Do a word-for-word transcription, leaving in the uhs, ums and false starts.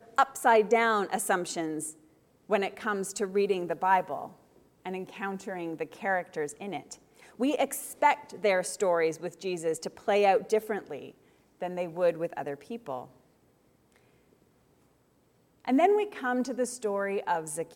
upside-down assumptions when it comes to reading the Bible and encountering the characters in it. We expect their stories with Jesus to play out differently than they would with other people. And then we come to the story of Zacchaeus.